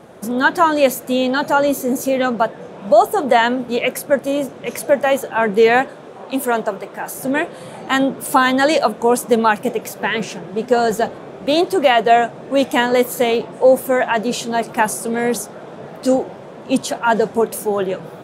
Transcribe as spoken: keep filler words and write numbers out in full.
Not only Estin, not only Sensiro, but both of them, the expertise, expertise are there in front of the customer. And finally, of course, the market expansion, because being together, we can, let's say, offer additional customers to each other portfolio.